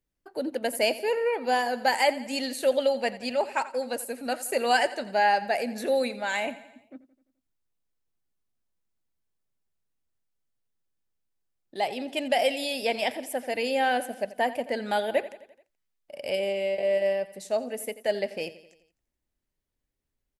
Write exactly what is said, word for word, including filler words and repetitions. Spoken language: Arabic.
كنت بسافر، ب... بأدي الشغل وبديله حقه، بس في نفس الوقت ب... بانجوي معاه. لا، يمكن بقالي يعني آخر سفرية سافرتها كانت المغرب، آه، في شهر ستة اللي فات.